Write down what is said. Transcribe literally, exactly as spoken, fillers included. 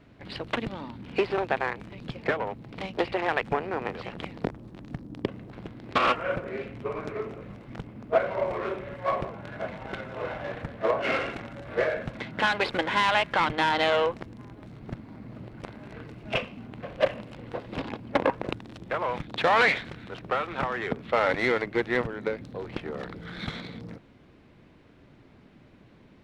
So put him on. He's on the line. Thank you. Hello. Thank Mister you. Halleck, one moment. Thank you. Congressman Halleck on nine oh. Hello. Charlie. Mister President, how are you? Fine. You in a good humor today? Oh, sure.